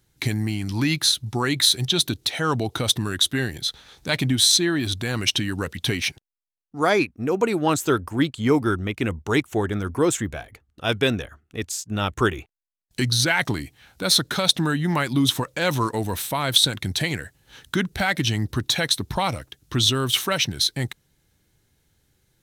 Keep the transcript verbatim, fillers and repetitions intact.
can mean leaks, breaks, and just a terrible customer experience that can do serious damage to your reputation. Right. Nobody wants their Greek yogurt making a break for it in their grocery bag. I've been there. It's not pretty. Exactly. That's a customer you might lose forever over a five cent container. Good packaging protects the product, preserves freshness, and